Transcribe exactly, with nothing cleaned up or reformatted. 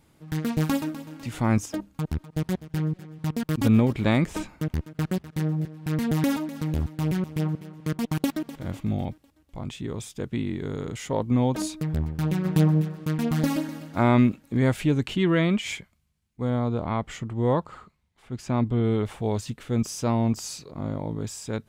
defines the node length. I have more punchy or steppy uh, short nodes. Um, we have here the key range where the A R P should work. For example, for sequence sounds, I always set